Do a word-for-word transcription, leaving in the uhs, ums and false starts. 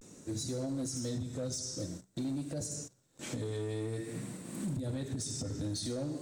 lesiones médicas, bueno, clínicas, eh, diabetes, hipertensión,